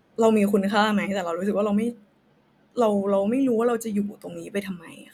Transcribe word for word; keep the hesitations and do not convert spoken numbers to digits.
เรามีคุณค่าไหมแต่เรารู้สึกว่าเราไม่เราเราไม่รู้ว่าเราจะอยู่ตรงนี้ไปทำไมอะ